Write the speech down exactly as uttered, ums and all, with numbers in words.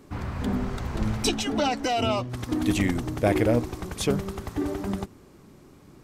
Did you back that up? Did you back it up, sir?